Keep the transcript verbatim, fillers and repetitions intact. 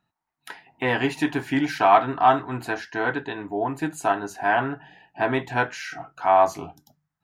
Er richtete viel Schaden an und zerstörte den Wohnsitz seines Herrn Hermitage Castle.